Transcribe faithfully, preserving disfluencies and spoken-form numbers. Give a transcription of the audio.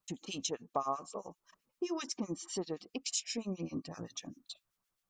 to teach at Basel. He was considered extremely intelligent.